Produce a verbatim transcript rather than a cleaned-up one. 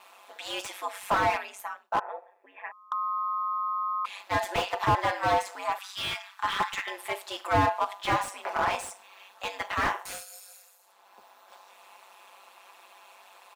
beautiful fiery sound bubble, we have. Now to make the pandan rice, we have here one hundred fifty grams of jasmine rice in the pan.